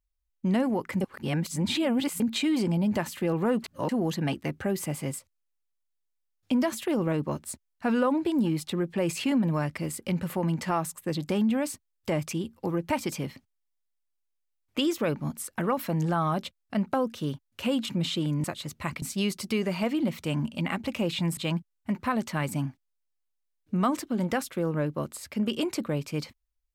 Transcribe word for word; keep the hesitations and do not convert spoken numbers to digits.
know what can and share in choosing an industrial robot to automate their processes. Industrial robots have long been used to replace human workers in performing tasks that are dangerous, dirty, or repetitive. These robots are often large and bulky, caged machines such as packers used to do the heavy lifting in applications and palletizing. Multiple industrial robots can be integrated